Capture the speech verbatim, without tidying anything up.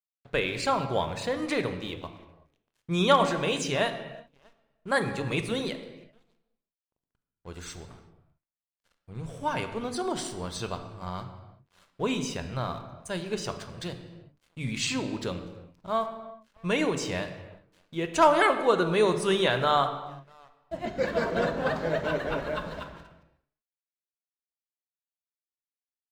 北上广深这种地方，你要是没钱，那你就没尊严。我就说，我说话也不能这么说，是吧？啊，我以前呢，在一个小城镇，与世无争啊，没有钱，也照样过得没有尊严呢。